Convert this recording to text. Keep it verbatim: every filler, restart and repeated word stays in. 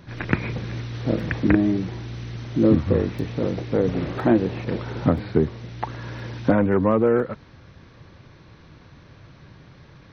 That's the main. In those days, you sort of started an apprenticeship. I see. And your mother?